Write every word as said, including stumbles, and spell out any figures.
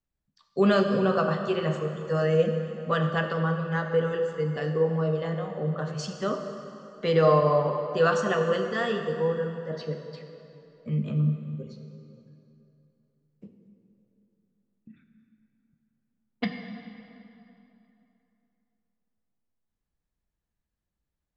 Uno, uno capaz quiere la fotito de, bueno, estar tomando un Aperol frente al Duomo de Milano o un cafecito, pero te vas a la vuelta y te cobran un tercio de precio en, en un precio.